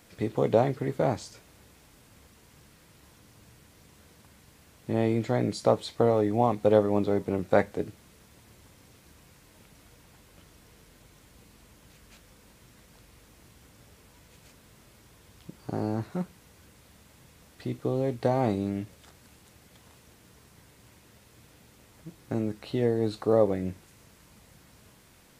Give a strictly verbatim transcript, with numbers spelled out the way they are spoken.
People are dying pretty fast. Yeah, you can try and stop spread all you want, but everyone's already been infected. Uh-huh. People are dying. And the cure is growing.